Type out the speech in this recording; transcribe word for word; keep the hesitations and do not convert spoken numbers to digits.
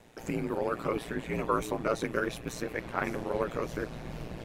themed roller coasters. Universal does a very specific kind of roller coaster.